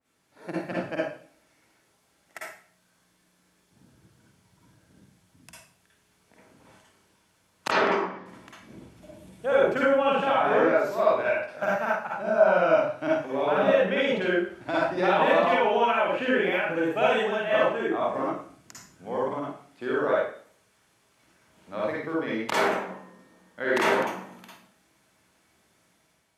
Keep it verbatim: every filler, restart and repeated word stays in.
Yo, two in one shot. Yeah, I saw that. uh, well, I didn't mean to. yeah, I did well, kill one I was shooting at, but his buddy went down too. Up front. More front. To your right. Nothing for me. There you go.